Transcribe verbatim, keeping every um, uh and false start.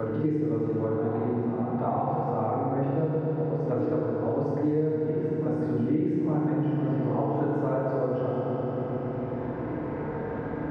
Das nächste, was ich heute gelesen darf, sagen möchte, ist, dass ich davon ausgehe, dass zunächst mal Menschen, die überhaupt für Zeitzeugenschaft